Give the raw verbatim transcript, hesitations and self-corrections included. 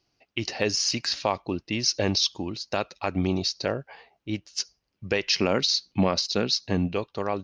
It has six faculties and schools that administer its bachelor's, master's, and doctoral